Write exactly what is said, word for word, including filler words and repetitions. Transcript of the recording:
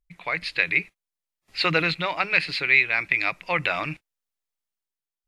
quite steady, so there is no unnecessary ramping up or down.